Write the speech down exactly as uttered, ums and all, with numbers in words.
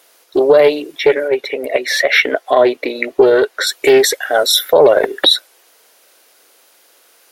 The way generating a session I D works is as follows.